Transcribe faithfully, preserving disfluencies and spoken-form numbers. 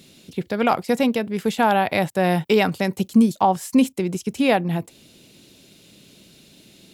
krypto överlag. Så jag tänker att vi får köra ett äh, egentligen teknikavsnitt där vi diskuterar den här